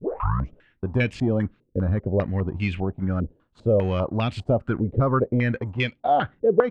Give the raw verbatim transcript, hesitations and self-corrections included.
the debt ceiling, and a heck of a lot more that he's working on. So uh, lots of stuff that we covered. And again, ah, it breaks.